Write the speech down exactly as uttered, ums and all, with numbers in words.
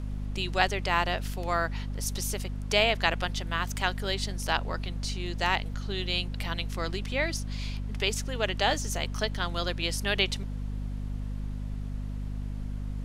the weather data for the specific day. I've got a bunch of math calculations that work into that, including accounting for leap years. And basically what it does is I click on will there be a snow day tomorrow.